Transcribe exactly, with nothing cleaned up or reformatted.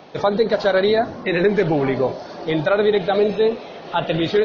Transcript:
Elefante en cacharrería en el ente público. Entrar directamente a televisión.